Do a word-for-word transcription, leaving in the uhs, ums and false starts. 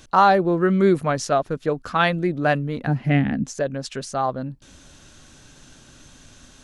"I will remove myself if you'll kindly lend me a hand," said Mistress Salvin.